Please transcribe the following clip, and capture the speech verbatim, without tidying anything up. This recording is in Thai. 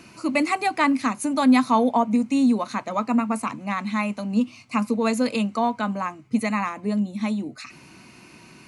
คือเป็นท่านเดียวกันค่ะซึ่งตอนนี้เขา off duty อยู่อะค่ะแต่ว่ากำลังประสานงานให้ตรงนี้ทาง supervisor เองก็กำลังพิจารณาเรื่องนี้ให้อยู่ค่ะ